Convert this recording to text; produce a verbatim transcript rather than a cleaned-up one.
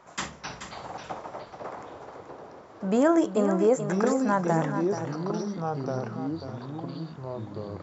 Белый инвест Краснодар.